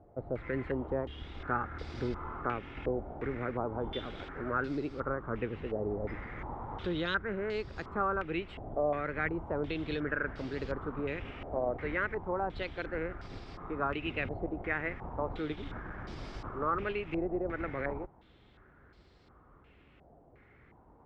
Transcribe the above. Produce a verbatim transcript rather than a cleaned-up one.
Suspension check, top टूप top टूप। अरे भाई भाई भाई क्या बात है, मालूम भी नहीं पड़ रहा है खड्डे पे से जा रही है गाड़ी। तो यहाँ पे है एक अच्छा वाला ब्रिज और गाड़ी सत्रह किलोमीटर कंप्लीट कर चुकी है। और तो यहाँ पे थोड़ा चेक करते हैं कि गाड़ी की कैपेसिटी क्या है टॉप स्पीड की। नॉर्मली धीरे धीरे मतलब भगाएंगे।